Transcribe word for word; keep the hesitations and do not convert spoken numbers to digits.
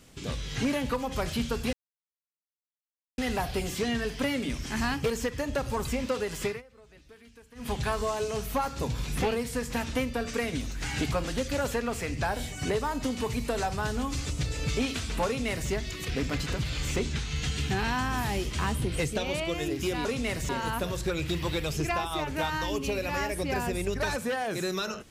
Miren cómo Panchito tiene la atención en el premio. Ajá. El setenta por ciento del cerebro del perrito está enfocado al olfato, sí. Por eso está atento al premio. Y cuando yo quiero hacerlo sentar, levanto un poquito la mano y por inercia, ¿ven, Panchito? Sí. Ay, hace Estamos con el tiempo. Por inercia. Estamos con el tiempo que nos gracias, está ahorcando. ocho de la mañana con trece minutos. Gracias. Hermano.